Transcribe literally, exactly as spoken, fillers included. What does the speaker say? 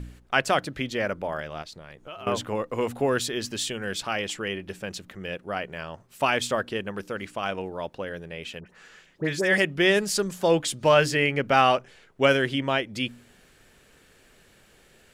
I talked to P J Adebawore last night, who, is, who, of course, is the Sooners' highest-rated defensive commit right now. Five-star kid, number thirty-five overall player in the nation. Because there had been some folks buzzing about whether he might de-